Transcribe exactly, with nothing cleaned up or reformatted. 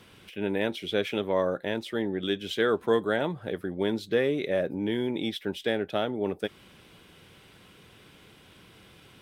and answer session of our Answering Religious Error program every Wednesday at noon Eastern Standard Time. We want to thank